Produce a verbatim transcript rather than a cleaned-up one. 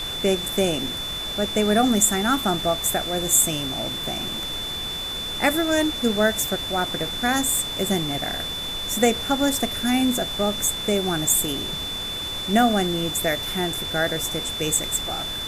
big thing, but they would only sign off on books that were the same old thing. Everyone who works for Cooperative Press is a knitter, so they publish the kinds of books they want to see. No one needs their tenth Garter Stitch Basics book.